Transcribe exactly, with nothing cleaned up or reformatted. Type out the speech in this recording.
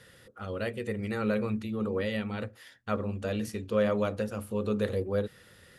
Ahora que termine de hablar contigo, lo voy a llamar a preguntarle si él todavía guarda esas fotos de recuerdo